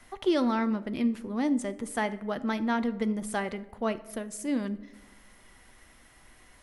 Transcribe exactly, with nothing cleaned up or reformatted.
Lucky alarm of an influenza decided what might not have been decided quite so soon.